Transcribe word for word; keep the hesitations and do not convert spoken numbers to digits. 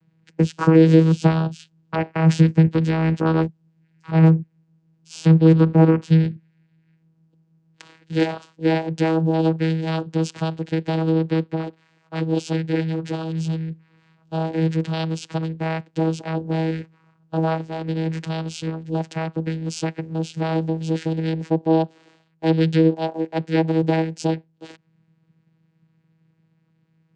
It's crazy the sounds. I actually think the Giants are like, kind of, simply the better team. Yeah, yeah, Darren Waller being out does complicate that a little bit, but I will say Daniel Jones and uh, Andrew Thomas coming back does outweigh a lot of that. And Andrew Thomas here, left tackle, being the second most valuable position in the game of football. And we do, uh, at the end of the day, it's like,